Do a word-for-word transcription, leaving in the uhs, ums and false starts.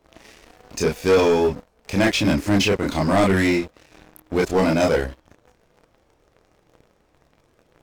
to feel connection and friendship and camaraderie with one another.